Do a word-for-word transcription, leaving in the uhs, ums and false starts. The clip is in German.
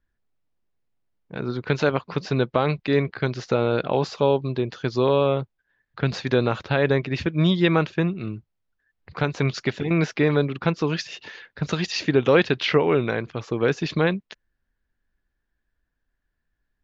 Also du könntest einfach kurz in eine Bank gehen, könntest da ausrauben, den Tresor, könntest wieder nach Thailand gehen. Ich würde nie jemand finden. Du kannst ins Gefängnis gehen, wenn du, du kannst so richtig, kannst so richtig viele Leute trollen einfach so, weißt du, ich mein?